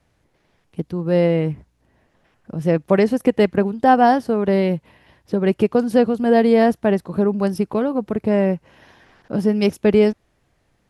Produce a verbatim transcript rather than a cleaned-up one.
que tuve. O sea, por eso es que te preguntaba sobre, sobre qué consejos me darías para escoger un buen psicólogo, porque, o sea, en mi experiencia.